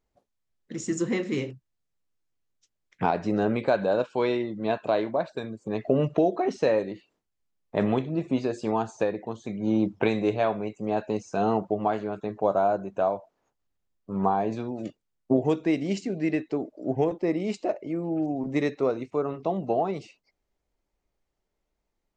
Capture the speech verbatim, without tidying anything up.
Preciso rever. A dinâmica dela foi, me atraiu bastante, assim, né? Com poucas séries. É muito difícil, assim, uma série conseguir prender realmente minha atenção por mais de uma temporada e tal. Mas o, o roteirista e o diretor, o roteirista e o diretor ali foram tão bons